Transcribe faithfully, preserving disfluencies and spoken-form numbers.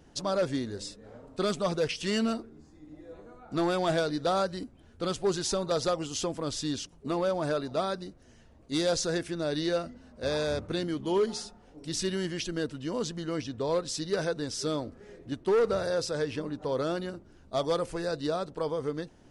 Maravilhas. Transnordestina não é uma realidade, transposição das águas do São Francisco não é uma realidade, e essa refinaria é, Prêmio dois, que seria um investimento de onze bilhões de dólares, seria a redenção de toda essa região litorânea, agora foi adiado, provavelmente